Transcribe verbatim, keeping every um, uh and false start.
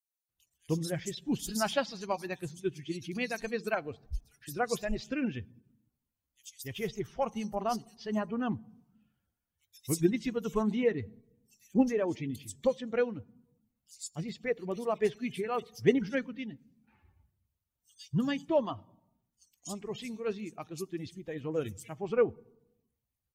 Domnul a și spus, prin aceasta se va vedea că sunteți ucenicii mei dacă aveți dragoste. Și dragostea ne strânge. De aceea este foarte important să ne adunăm. Vă gândiți-vă după înviere. Unde erau ucenicii? Toți împreună. A zis Petru, mă duc la pescuit, ceilalți, venim și noi cu tine. Numai Toma, într-o singură zi, a căzut în ispita izolării și a fost rău.